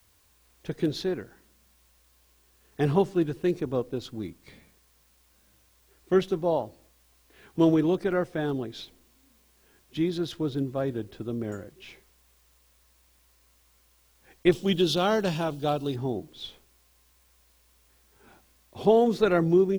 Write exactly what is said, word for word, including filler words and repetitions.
to consider and hopefully to think about this week. First of all, when we look at our families, Jesus was invited to the marriage. If we desire to have godly homes, homes that are moving